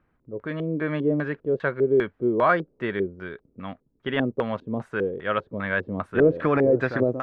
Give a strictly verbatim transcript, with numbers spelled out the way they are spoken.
ろくにん組ゲーム実況者グループワイテルズのキリアンと申します。よろしくお願いします。よろしくお願いいたします。